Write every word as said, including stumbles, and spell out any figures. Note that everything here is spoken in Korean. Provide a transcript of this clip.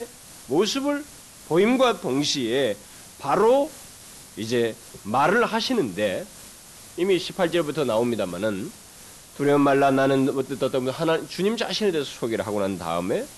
모습을 보임과 동시에 바로 이제 말을 하시는데 이미 십팔 절부터 나옵니다만은 두려움 말라 나는 하나 주님 자신에 대해서 소개를 하고 난 다음에